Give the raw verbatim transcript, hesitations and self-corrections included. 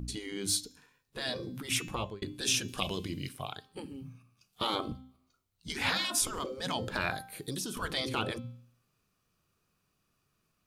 used, then we should probably, this should probably be fine. Mm-hmm. Um, you have sort of a middle pack, and this is where things got in.